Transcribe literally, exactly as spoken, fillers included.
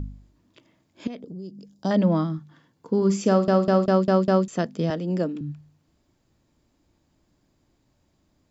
Hedwig Anwar Khoo Satyalingam